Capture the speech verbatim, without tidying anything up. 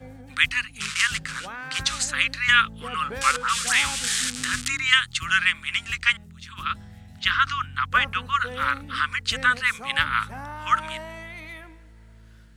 Better India ᱞᱮᱠᱟ ᱠᱤᱪᱷᱩ ᱥᱟᱭᱤᱴ ᱨᱮᱭᱟᱜ ᱚᱱᱚᱞ ᱯᱟᱲᱦᱟᱣ ᱛᱟᱭᱚᱢ ᱫᱷᱟᱹᱨᱛᱤ ᱨᱮᱭᱟᱜ ᱡᱳᱲᱟ ᱨᱮ ᱢᱤᱱᱤᱧ ᱞᱮᱠᱟᱧ ᱵᱩᱡᱷᱟᱹᱣᱟ, ᱡᱟᱦᱟᱸ ᱫᱚ ᱱᱟᱯᱟᱭ ᱰᱚᱜᱚᱨ ᱟᱨ ᱦᱟᱢᱮᱴ ᱪᱮᱛᱟᱱ ᱨᱮ ᱢᱮᱱᱟᱜᱼᱟ ᱦᱚᱲ ᱢᱤᱫ।